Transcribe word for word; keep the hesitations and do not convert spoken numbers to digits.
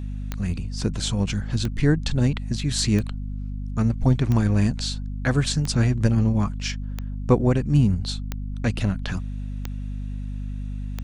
"Lady," said the soldier, "has appeared tonight as you see it, on the point of my lance, ever since I have been on watch, but what it means I cannot tell."